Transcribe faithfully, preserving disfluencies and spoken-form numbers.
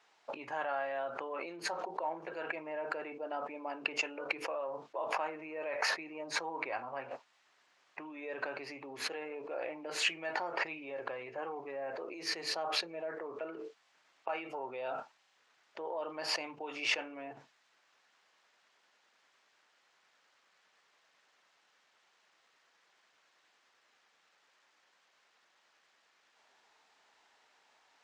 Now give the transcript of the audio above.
इधर आया तो इन सबको काउंट करके मेरा करीबन आप ये मान के चल लो कि फाइव ईयर एक्सपीरियंस हो गया ना भाई। टू ईयर का किसी दूसरे इंडस्ट्री में था, थ्री ईयर का इधर हो गया है, तो इस हिसाब से मेरा टोटल फाइव हो गया। तो और मैं सेम पोजीशन में,